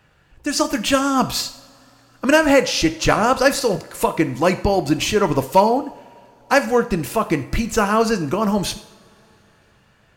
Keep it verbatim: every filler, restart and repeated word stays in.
There's other jobs. I mean, I've had shit jobs. I've sold fucking light bulbs and shit over the phone. I've worked in fucking pizza houses and gone home. Sp-